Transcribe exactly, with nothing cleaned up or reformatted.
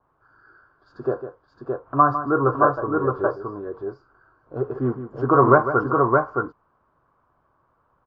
just to get just to get a nice little effect, nice little effect on the edges. If you if you've got a reference, you've got a reference.